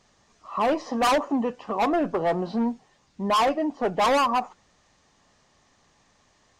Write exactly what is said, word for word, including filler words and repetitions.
Heiß laufende Trommelbremsen neigen zur dauerhaften